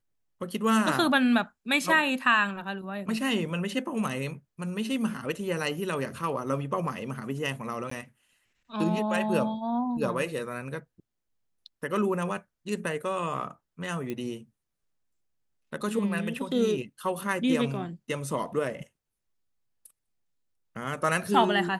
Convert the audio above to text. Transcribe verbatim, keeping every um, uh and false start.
เพราะคิดว่าก็คือมันแบบไม่เราใช่ทางเหรอคะหรือว่าอย่างไงไม่ใช่มันไม่ใช่เป้าหมายมันไม่ใช่มหาวิทยาลัยที่เราอยากเข้าอ่ะเรามีเป้าหมายมหาวิทยาลัยของเราแล้วไงอ๋คือยื่นไว้เผื่ออเผื่อไว้เฉยตอนนั้นก็แต่ก็รู้นะว่ายื่นไปก็ไม่เอาอยู่ดีแล้วก็อืมช่วงนั้นเป็นก็คือช่วงที่เข้าค่ายเตรียมยื่นไปก่อนเตรียมสอบด้วยอ่าตอนนั้นคือสอบอะไรคะ